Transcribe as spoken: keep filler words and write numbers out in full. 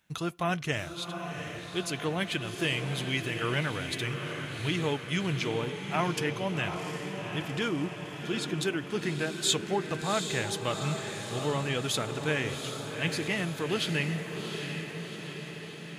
Cliff Podcast. It's a collection of things we think are interesting. We hope you enjoy our take on them. If you do, please consider clicking that support the podcast button over on the other side of the page. Thanks again for listening.